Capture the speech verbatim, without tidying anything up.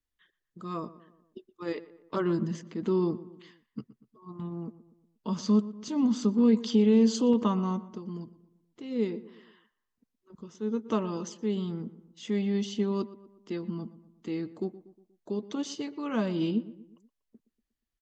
がいっぱいあるんですけど、あの、あ、そっちもすごい綺麗そうだなと思って、なんかそれだったらスペイン周遊しようって思って、ご、今年ぐらい